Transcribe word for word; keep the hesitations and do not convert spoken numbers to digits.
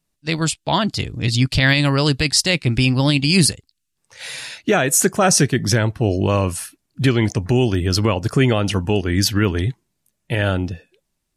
they respond to, is you carrying a really big stick and being willing to use it. Yeah, it's the classic example of dealing with the bully as well. The Klingons are bullies, really. And